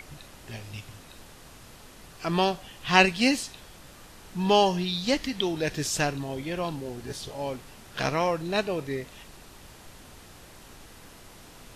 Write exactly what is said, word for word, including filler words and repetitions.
در لیبی. اما هرگز ماهیت دولت سرمایه را مورد سوال قرار نداده